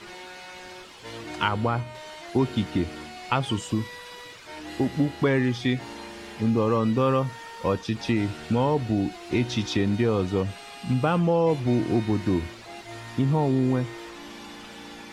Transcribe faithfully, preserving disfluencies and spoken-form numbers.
agba, okike, asụsụ, okpukperechi, ndọrọ ndọrọ ọchịchị ma ọ bụ echiche ndị ọzọ, mba ma ọ bụ obodo, ihe onwunwe,